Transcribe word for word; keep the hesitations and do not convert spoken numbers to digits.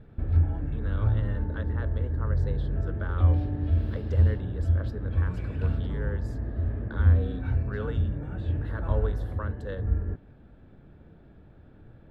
you know, and I've had many conversations about identity, especially in the past couple of years. I really had always fronted